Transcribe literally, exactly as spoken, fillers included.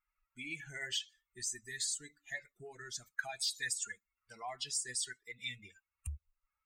Bihar is the district headquarters of Kutch District, the largest district in India.